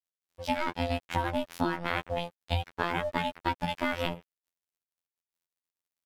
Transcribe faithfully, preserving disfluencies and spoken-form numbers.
यह electronic format में एक पारंपरिक पत्रिका है।